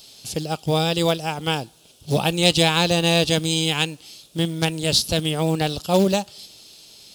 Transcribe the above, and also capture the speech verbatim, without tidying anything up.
في الأقوال والأعمال، وأن يجعلنا جميعا ممن يستمعون القول